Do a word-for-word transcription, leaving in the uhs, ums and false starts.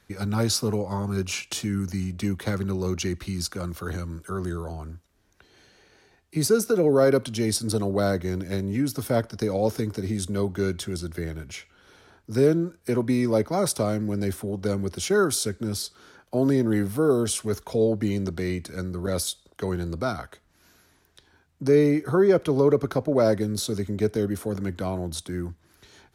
A nice little homage to the Duke having to load J P's gun for him earlier on. He says that he'll ride up to Jason's in a wagon and use the fact that they all think that he's no good to his advantage. Then it'll be like last time when they fooled them with the sheriff's sickness, only in reverse, with Cole being the bait and the rest going in the back. They hurry up to load up a couple wagons so they can get there before the McDonald's do.